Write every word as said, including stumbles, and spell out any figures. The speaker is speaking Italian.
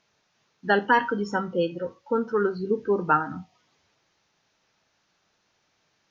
Dal Parco di San Pedro contro lo sviluppo urbano.